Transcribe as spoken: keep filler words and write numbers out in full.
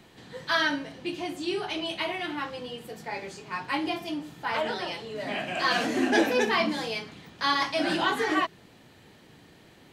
Um, because you, I mean, I don't know how many subscribers you have. I'm guessing five I don't million. Know either. Um, let's say five million. Uh, and but you also have